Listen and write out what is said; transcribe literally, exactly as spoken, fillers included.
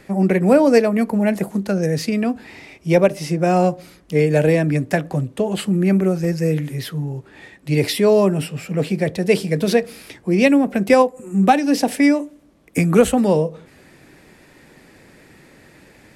un renuevo de la Unión Comunal de Juntas de Vecinos y ha participado eh, la red ambiental con todos sus miembros desde el, su dirección o su, su lógica estratégica. Entonces, hoy día nos hemos planteado varios desafíos en grosso modo.